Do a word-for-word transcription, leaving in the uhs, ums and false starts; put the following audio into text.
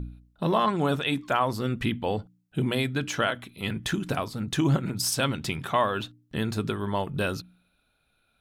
along with eight thousand people who made the trek in two thousand two hundred seventeen cars into the remote desert.